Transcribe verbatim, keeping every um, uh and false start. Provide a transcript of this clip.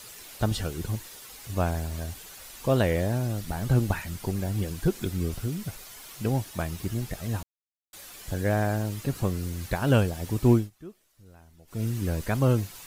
tâm sự thôi. Và có lẽ bản thân bạn cũng đã nhận thức được nhiều thứ rồi, đúng không? Bạn chỉ muốn trải lòng. Thành ra cái phần trả lời lại của tôi trước là một cái lời cảm ơn